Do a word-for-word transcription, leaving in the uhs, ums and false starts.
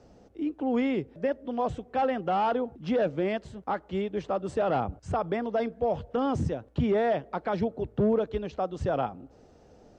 incluir dentro do nosso calendário de eventos aqui do estado do Ceará, sabendo da importância que é a cajucultura aqui no estado do Ceará.